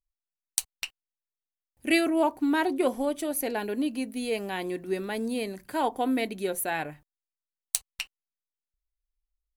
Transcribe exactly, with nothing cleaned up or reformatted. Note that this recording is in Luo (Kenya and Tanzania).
Riwruok mar johocho oselando ni gidhi e ng'anyo dwe manyien ka ok omedgi osara.